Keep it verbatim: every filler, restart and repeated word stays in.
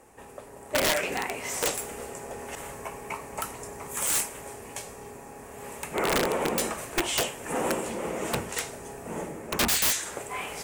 Very nice.